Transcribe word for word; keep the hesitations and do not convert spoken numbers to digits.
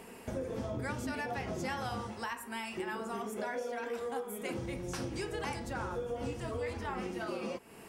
Girl showed up at Jello last night and I was all starstruck on stage. You did a good job. You did a great job with Jello.